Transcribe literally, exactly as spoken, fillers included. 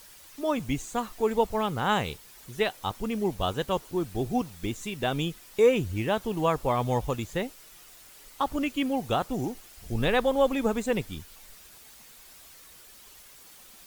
মই বিশ্বাস কৰিব পৰা নাই যে আপুনি মোৰ বাজেটতকৈ বহুত বেছি দামী এই হীৰাটো লোৱাৰ পৰামৰ্শ দিছে! আপুনি কি মোৰ গাটো সোণেৰে বনোৱা বুলি ভাবিছে নেকি?